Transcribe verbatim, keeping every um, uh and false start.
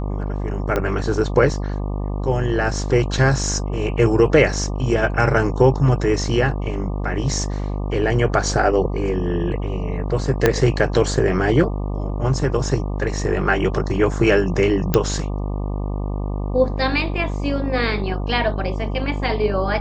me refiero un par de meses después, con las fechas eh, europeas, y a, arrancó, como te decía, en París el año pasado, el eh, doce, trece y catorce de mayo, once, doce y trece de mayo, porque yo fui al del doce. Justamente hace un año, claro, por eso es que me salió